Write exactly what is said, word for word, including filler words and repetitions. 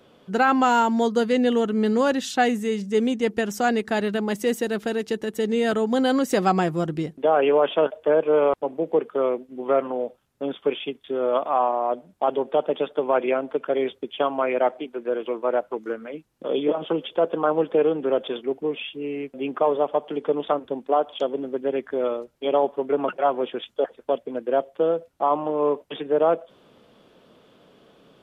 Drama moldovenilor minori, șaizeci de mii de persoane care rămăseseră fără cetățenie română, nu se va mai vorbi. Da, eu așa sper. Mă bucur că guvernul în sfârșit a adoptat această variantă care este cea mai rapidă de rezolvare a problemei. Eu am solicitat în mai multe rânduri acest lucru și din cauza faptului că nu s-a întâmplat și având în vedere că era o problemă gravă și o situație foarte nedreaptă, am considerat